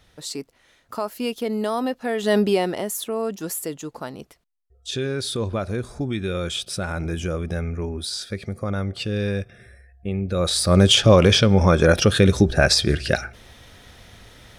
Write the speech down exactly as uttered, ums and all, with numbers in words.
باشید. کافیه که نام پرژن بی ام اس رو جستجو کنید. چه صحبت‌های خوبی داشت سحنده جاوید امروز. فکر می‌کنم که این داستان چالش مهاجرت رو خیلی خوب تصویر کرد.